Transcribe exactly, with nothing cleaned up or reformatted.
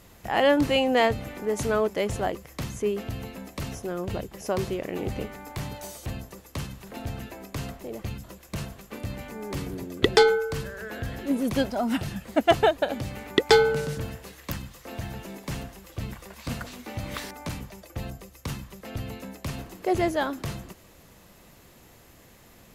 I don't think that the snow tastes like sea snow, like salty or anything. Mira. Mm. This is too tough. ¿Qué es eso?